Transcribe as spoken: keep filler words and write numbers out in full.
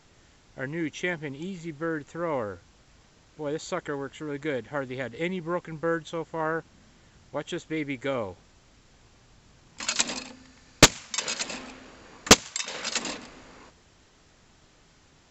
our new Champion Easy Bird thrower. Boy, this sucker works really good. Hardly had any broken bird so far. Watch this baby go.